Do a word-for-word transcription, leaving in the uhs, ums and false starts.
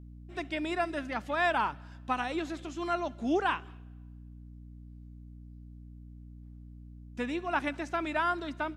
que miran desde afuera, para ellos esto es una locura. Te digo, la gente está mirando y están